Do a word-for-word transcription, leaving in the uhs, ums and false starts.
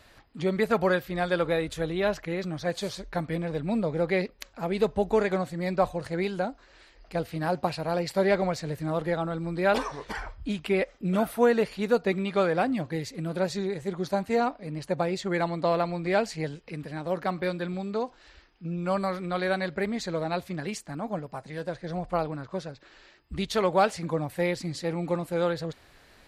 Yo empiezo por el final de lo que ha dicho Elías, que es nos ha hecho campeones del mundo. Creo que ha habido poco reconocimiento a Jorge Vilda, que al final pasará a la historia como el seleccionador que ganó el Mundial y que no fue elegido técnico del año, que en otra circunstancia en este país se hubiera montado la Mundial si el entrenador campeón del mundo no, no, no le dan el premio y se lo dan al finalista, ¿no? Con lo patriotas que somos para algunas cosas. Dicho lo cual, sin conocer, sin ser un conocedor... Esa...